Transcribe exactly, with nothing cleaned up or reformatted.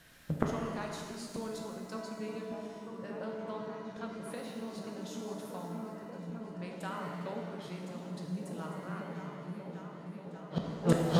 persoonlijkheidsstoornissen en dat soort dingen, dan, dan gaan professionals in een soort van metalen koker zitten om zich niet te laten raken.